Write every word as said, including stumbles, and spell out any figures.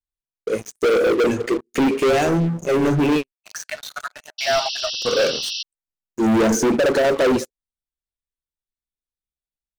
este, de los que cliquean en los links que nosotros les enviamos en los correos. Y así para cada país.